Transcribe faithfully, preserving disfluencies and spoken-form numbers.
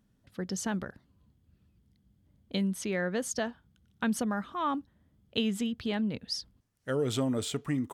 for December. In Sierra Vista, I'm Summer Hom, A Z P M News. Arizona Supreme